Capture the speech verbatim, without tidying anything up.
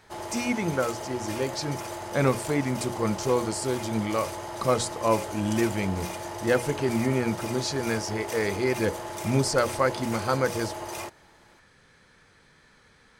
stealing last year's elections and of failing to control the surging lo- cost of living. The African Union Commissioner's he- uh, head, Musa Faki Mohammed, has